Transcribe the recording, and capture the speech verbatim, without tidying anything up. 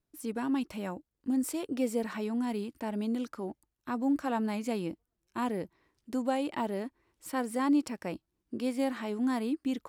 जिबा मायथाइयाव मोनसे गेजेर हायुंआरि टार्मिनेलखौ आबुं खालामनाय जायो आरो दुबाई आरो शारजाहनि थाखाय गेजेर हायुंआरि बिरखं